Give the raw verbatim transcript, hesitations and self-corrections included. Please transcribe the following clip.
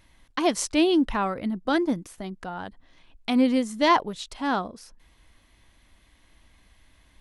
I have staying power in abundance, thank God, and it is that which tells.